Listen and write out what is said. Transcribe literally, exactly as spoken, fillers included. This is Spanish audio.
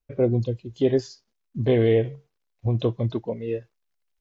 Te pregunta qué quieres beber junto con tu comida.